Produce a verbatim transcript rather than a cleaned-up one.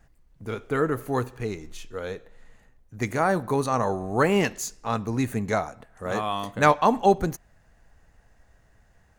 the third or fourth page, right? The guy goes on a rant on belief in God, right? Oh, okay. Now, I'm open to